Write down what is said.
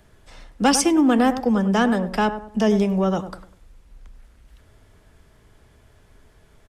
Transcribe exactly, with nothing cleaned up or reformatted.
Va ser nomenat comandant en cap del Llenguadoc.